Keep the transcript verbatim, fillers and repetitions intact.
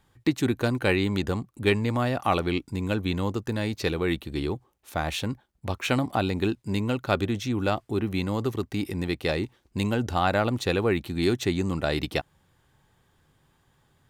വെട്ടിച്ചുരുക്കാൻ കഴിയുംവിധം ഗണ്യമായ അളവിൽ നിങ്ങൾ വിനോദത്തിനായി ചെലവഴിക്കുകയോ ഫാഷൻ, ഭക്ഷണം അല്ലെങ്കിൽ നിങ്ങൾക്കഭിരുചിയുള്ള ഒരു വിനോദവൃത്തി എന്നിവയ്ക്കായി നിങ്ങൾ ധാരാളം ചെലവഴിക്കുകയോ ചെയ്യുന്നുണ്ടായിരിക്കാം.